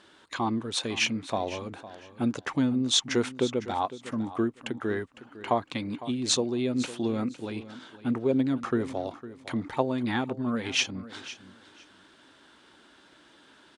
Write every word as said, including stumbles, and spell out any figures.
Conversation followed, and the twins drifted about from group to group, talking easily and fluently, and winning approval, compelling admiration.